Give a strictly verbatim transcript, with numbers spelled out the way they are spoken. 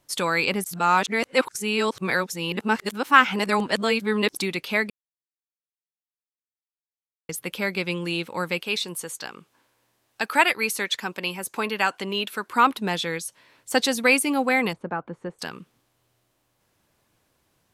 story. It is Bajger, the Seal, Merozine, Makva Fahana, their own life due to care is the caregiving leave or vacation system. A credit research company has pointed out the need for prompt measures, such as raising awareness about the system.